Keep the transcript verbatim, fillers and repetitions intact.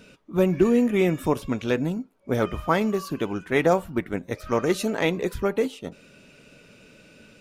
When doing reinforcement learning, we have to find a suitable trade-off between exploration and exploitation.